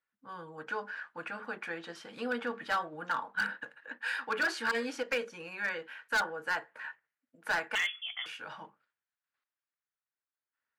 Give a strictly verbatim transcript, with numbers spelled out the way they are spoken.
嗯，我就我就会追这些，因为就比较无脑，我就喜欢一些背景音乐，在我在在干的时候。